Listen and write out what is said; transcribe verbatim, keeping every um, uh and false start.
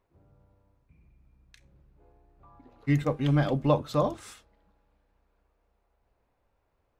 You drop your metal blocks off?